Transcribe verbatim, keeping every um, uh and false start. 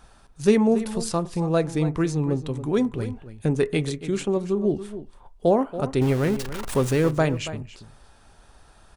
They moved for something like the imprisonment of Gwynplaine and the execution of the wolf, or, at any rate, for their banishment.